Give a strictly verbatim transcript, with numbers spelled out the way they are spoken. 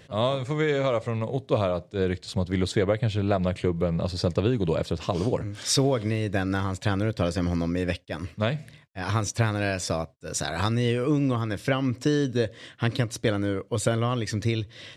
Ja, nu får vi höra från Otto här att det ryktas som att Willo Sveberg kanske lämnar klubben, alltså Celta Vigo då, efter ett halvår. Mm. Såg ni den när hans tränare uttalade sig om honom i veckan? Nej. Hans tränare sa att så här, han är ju ung och han är framtid, han kan inte spela nu, och sen la han liksom till,